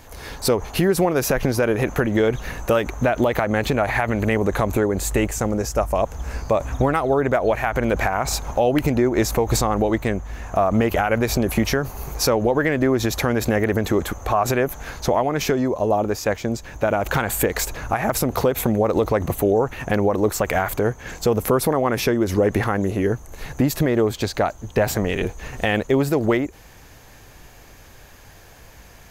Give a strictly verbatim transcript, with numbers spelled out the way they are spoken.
So here's one of the sections that it hit pretty good. Like that, like I mentioned, I haven't been able to come through and stake some of this stuff up, but we're not worried about what happened in the past. All we can do is focus on what we can uh, make out of this in the future. So what we're gonna do is just turn this negative into a positive. So I wanna show you a lot of the sections that I've kind of fixed. I have some clips from what it looked like before and what it looks like after. So the first one I wanna show you is right behind me here. These tomatoes just got decimated, and it was the weight